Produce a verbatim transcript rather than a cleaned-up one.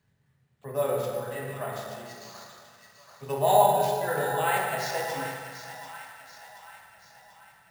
for those who are in Christ Jesus. For the law of the Spirit of life has set you